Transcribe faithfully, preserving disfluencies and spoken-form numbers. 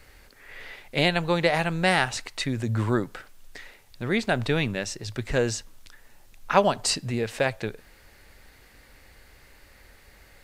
And I'm going to add a mask to the group. The reason I'm doing this is because I want the effect of